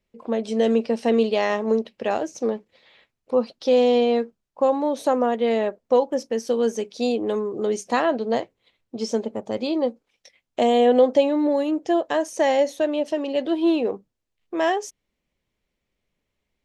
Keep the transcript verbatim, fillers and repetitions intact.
com uma dinâmica familiar muito próxima, porque como só mora poucas pessoas aqui no, no estado, né, de Santa Catarina, é, eu não tenho muito acesso à minha família do Rio. Mas